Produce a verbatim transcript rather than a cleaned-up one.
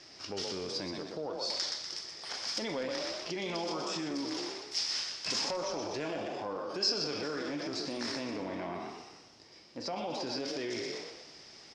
both of those things are porous. Anyway, getting over to the partial demo part, this is a very interesting thing going on. It's almost as if they